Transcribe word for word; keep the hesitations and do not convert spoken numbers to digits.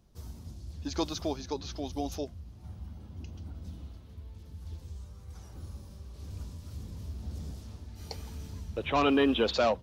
He's got the score, he's got the scores, go on four. They're trying to ninja south.